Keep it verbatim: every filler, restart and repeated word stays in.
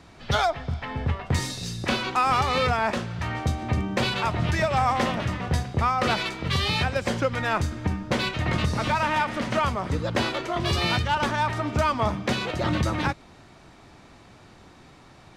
Uh, all right. I feel all right. All right. Now listen to me now. I gotta have some drama. You gotta have a drama, man? I gotta have some drama. What kind of drama? I